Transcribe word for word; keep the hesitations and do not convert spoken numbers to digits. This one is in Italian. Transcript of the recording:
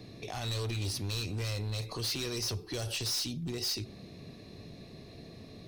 aneurismi venne così reso più accessibile e sicuro.